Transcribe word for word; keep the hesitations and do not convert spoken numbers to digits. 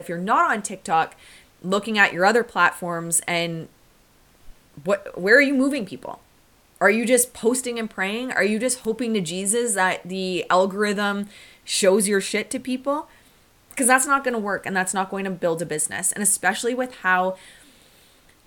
If you're not on TikTok, looking at your other platforms and what, where are you moving people? Are you just posting and praying? Are you just hoping to Jesus that the algorithm shows your shit to people? Because that's not going to work, and that's not going to build a business. And especially with how